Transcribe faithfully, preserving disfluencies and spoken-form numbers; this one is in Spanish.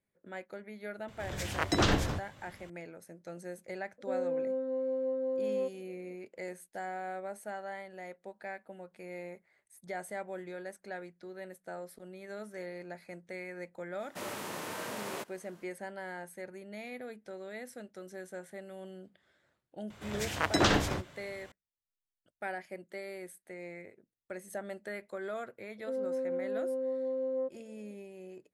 Michael B. Jordan, para empezar, interpreta a gemelos, entonces él actúa doble. Y está basada en la época como que ya se abolió la esclavitud en Estados Unidos de la gente de color y pues empiezan a hacer dinero y todo eso, entonces hacen un, un club para gente, para gente, este, precisamente de color, ellos, los gemelos, y